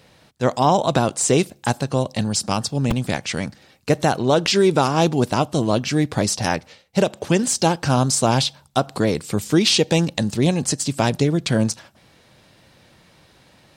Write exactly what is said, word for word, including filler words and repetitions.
They're all about safe, ethical, and responsible manufacturing. Get that luxury vibe without the luxury price tag. Hit up quince.com slash upgrade for free shipping and three sixty-five day returns.